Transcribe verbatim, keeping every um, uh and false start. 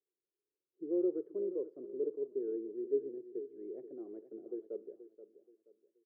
He wrote over twenty books on political theory, revisionist history, economics, and other subjects.